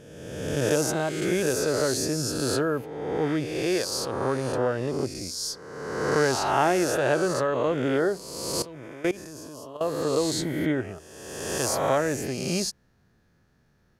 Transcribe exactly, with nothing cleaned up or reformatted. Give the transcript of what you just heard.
does not treat us as our sins deserve, or repay us according to our iniquities. For as high as the heavens are above the earth, so great is his love for those who fear him. As far as the east